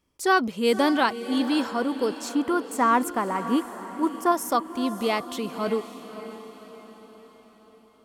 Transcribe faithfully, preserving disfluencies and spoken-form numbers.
उच्च भेदन र इभीहरूको छिटो चार्जका लागि उच्च शक्ति ब्याट्रीहरू।